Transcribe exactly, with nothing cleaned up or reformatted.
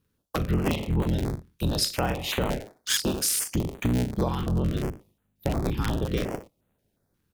A Brunette woman in a striped shirt speaks to two blonde women from behind a veil.